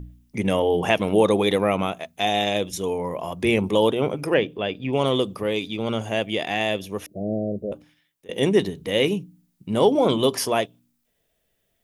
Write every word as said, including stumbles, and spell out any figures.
you know, having water weight around my abs or uh, being bloated. Great. Like you want to look great. You want to have your abs refined. But at the end of the day, no one looks like